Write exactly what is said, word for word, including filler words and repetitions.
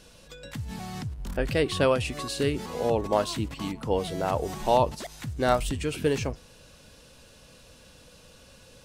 Okay, so as you can see, all of my C P U cores are now unparked. Now to just finish off